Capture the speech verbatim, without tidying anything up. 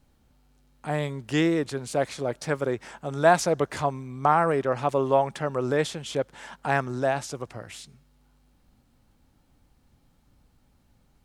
I engage in sexual activity, unless I become married or have a long-term relationship, I am less of a person.